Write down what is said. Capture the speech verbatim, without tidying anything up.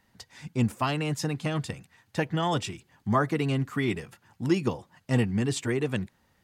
in finance and accounting, technology, marketing and creative, legal, and administrative and